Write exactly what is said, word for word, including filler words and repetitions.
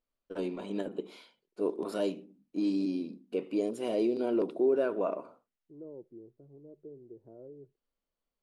No, imagínate. Tú, o sea, y, y que pienses ahí una locura, wow. No, piensas una pendejada y